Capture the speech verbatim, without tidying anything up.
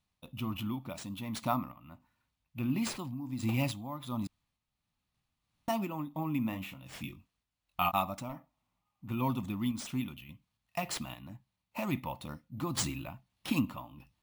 George Lucas and James Cameron, the list of movies he has worked on is... I will on only mention a few. Uh, Avatar, The Lord of the Rings trilogy, X-Men, Harry Potter, Godzilla, King Kong,